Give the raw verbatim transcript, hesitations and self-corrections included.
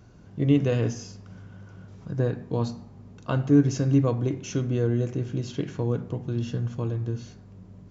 unit that has that was until recently public should be a relatively straightforward proposition for lenders